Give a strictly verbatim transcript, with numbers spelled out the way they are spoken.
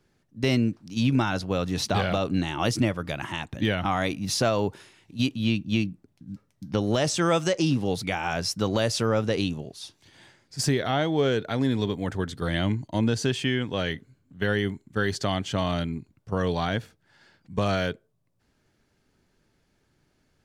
then you might as well just stop yeah. voting now. It's never going to happen. Yeah. All right. So you, you, you, the lesser of the evils, guys, the lesser of the evils. So see, I would, I lean a little bit more towards Graham on this issue, like very, very staunch on pro-life, but